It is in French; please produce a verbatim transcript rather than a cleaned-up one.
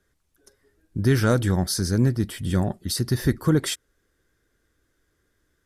Déjà durant ses années d'étudiant, il s'était fait collectionneur.